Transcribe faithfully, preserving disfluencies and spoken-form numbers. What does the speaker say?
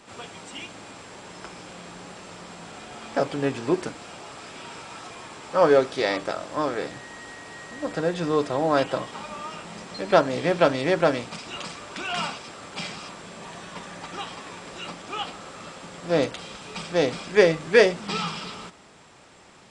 É o torneio de luta? Vamos ver o que é então, vamos ver. É o torneio de luta, vamos lá então. Vem pra mim, vem pra mim, vem pra mim. Vem, vem, vem, vem.